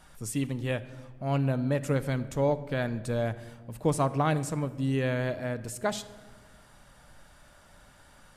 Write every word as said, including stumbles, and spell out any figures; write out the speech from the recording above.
this evening here on uh, Metro F M Talk, and uh, of course outlining some of the uh, uh, discussion